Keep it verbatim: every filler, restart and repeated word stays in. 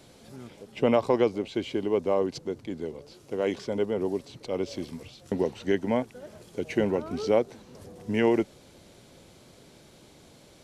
ჩვენ ახალგაზრდებს ეს შეიძლება დაავიწყდეთ კიდევაც და გაიხსენებენ როგორც მწარე სიზმარს. გვაქვს გეგმა და ჩვენ ვართ მზად მეორე